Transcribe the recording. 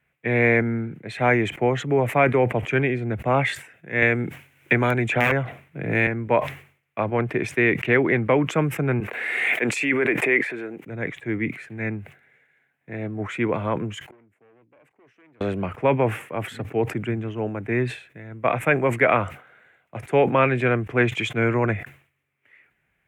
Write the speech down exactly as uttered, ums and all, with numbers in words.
um, as high as possible. I've had opportunities in the past um, to manage higher, um, but I wanted to stay at Kelty and build something and, and see where it takes us in the next two weeks, and then um, we'll see what happens going forward. But of course, Rangers is my club. I've I've supported Rangers all my days, um, but I think we've got a, a top manager in place just now, Ronnie.